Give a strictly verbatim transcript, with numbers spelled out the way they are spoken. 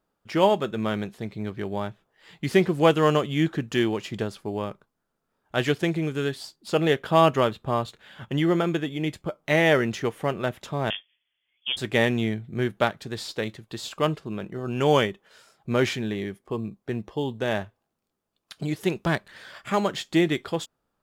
job at the moment thinking of your wife. You think of whether or not you could do what she does for work. As you're thinking of this, suddenly a car drives past, and you remember that you need to put air into your front left tire. Once again, you move back to this state of disgruntlement. You're annoyed. Emotionally, you've been pulled there. You think back, how much did it cost